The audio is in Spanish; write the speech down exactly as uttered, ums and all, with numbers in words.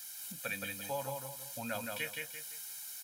prende fuoco una orchestra